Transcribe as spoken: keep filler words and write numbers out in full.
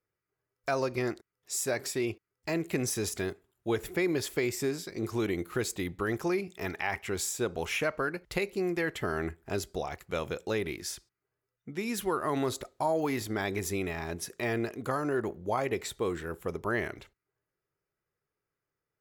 Elegant, sexy, and consistent, with famous faces including Christie Brinkley and actress Sybil Shepherd taking their turn as Black Velvet Ladies. These were almost always magazine ads and garnered wide exposure for the brand.